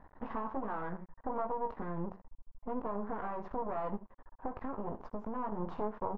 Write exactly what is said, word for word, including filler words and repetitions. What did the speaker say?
For half an hour her mother returned, and though her eyes were red, her countenance was not uncheerful.